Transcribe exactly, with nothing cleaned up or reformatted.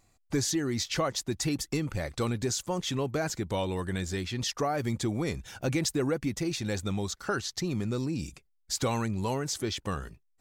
The series charts the tape's impact on a dysfunctional basketball organization striving to win against their reputation as the most cursed team in the league. Starring Lawrence Fishburne.